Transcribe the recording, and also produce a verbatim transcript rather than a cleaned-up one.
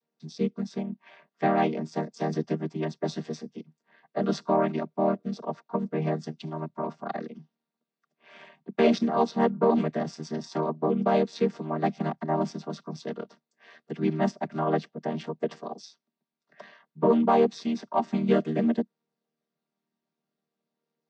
sequencing, vary in sensitivity and specificity, underscoring the importance of comprehensive genomic profiling. The patient also had bone metastasis, so a bone biopsy for molecular analysis was considered, but we must acknowledge potential pitfalls. Bone biopsies often yield limited